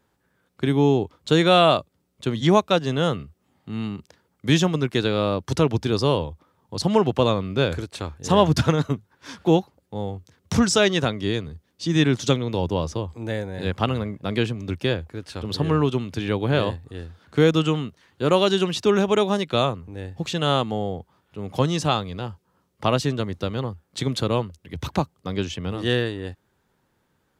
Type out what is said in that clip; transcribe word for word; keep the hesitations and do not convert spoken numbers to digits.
그리고 저희가 좀 이 화까지는 음, 뮤지션분들께 제가 부탁을 못 드려서 어, 선물을 못 받았는데 그렇죠. 예. 삼 화부터는 꼭 어, 풀 사인이 담긴 씨디를 두 장 정도 얻어와서 예, 반응 남겨주신 분들께 그렇죠. 좀 선물로 예. 좀 드리려고 해요. 예, 예. 그 외에도 좀 여러 가지 좀 시도를 해보려고 하니까 네. 혹시나 뭐 좀 건의 사항이나 바라시는 점이 있다면 지금처럼 이렇게 팍팍 남겨주시면 예, 예.